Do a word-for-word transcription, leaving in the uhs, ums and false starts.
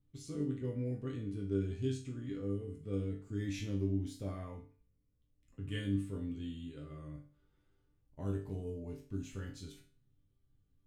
So we go more into the history of the creation of the Wu style. Again, from the uh, article with Bruce Francis.